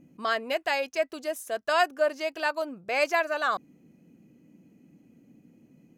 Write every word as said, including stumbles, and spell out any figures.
मान्यतायेचे तुजे सतत गरजेक लागून बेजार जालां हांव.